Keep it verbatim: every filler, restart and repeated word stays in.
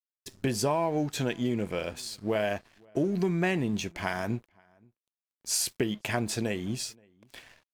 bizarre alternate universe where all the men in Japan speak Cantonese,